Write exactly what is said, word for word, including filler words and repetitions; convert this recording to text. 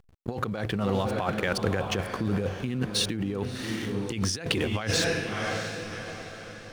Welcome back to another Loft Podcast. I got Jeff Kuliga in studio, Executive Vice